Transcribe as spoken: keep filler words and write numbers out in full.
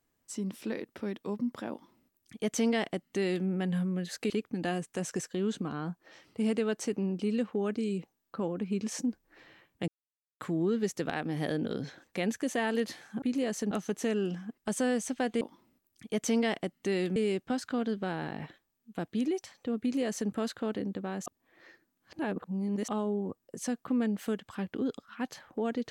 sin fløjt på et åbent brev? Jeg tænker, at øh, man har måske digtene, der, der skal skrives meget. Det her, det var til den lille, hurtige, korte hilsen. Man kunne, hvis det var, at man havde noget ganske særligt billigere at fortælle. Og så, så var det, jeg tænker, at øh, postkortet var, var billigt. Det var billigere at sende postkort, end det var. Og så kunne man få det bragt ud ret hurtigt.